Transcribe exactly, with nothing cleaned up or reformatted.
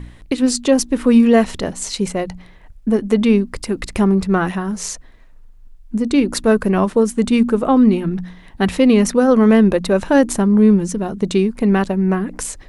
"It was just before you left us," she said, "that the Duke took to coming to my house." The Duke spoken of was the Duke of Omnium, and Phineas well remembered to have heard some rumours about the Duke and Madame Max.